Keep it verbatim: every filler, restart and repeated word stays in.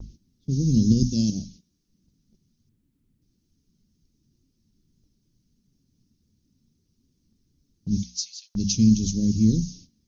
So we're going to load that up. You can see some of the changes right here.